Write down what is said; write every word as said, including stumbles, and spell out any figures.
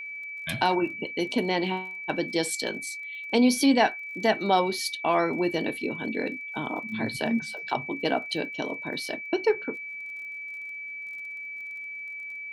Okay. Uh, we it can then have a distance, and you see that that most are within a few hundred uh, parsecs. Mm-hmm. A couple get up to a kiloparsec, but they're